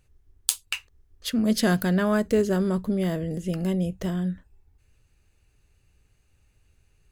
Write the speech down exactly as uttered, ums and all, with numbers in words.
Kimwe kya kana waatezamu makumi abiri nizinga n'itaano.